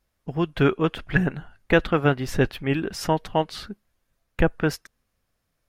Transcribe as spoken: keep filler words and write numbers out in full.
Route de Haute Plaine, quatre-vingt-dix-sept mille cent trente Capesterre